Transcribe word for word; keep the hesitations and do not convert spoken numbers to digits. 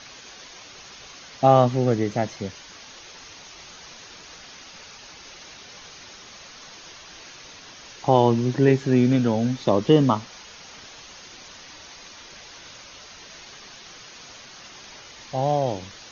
啊，复活节假期。哦，就是类似于那种小镇嘛。哦，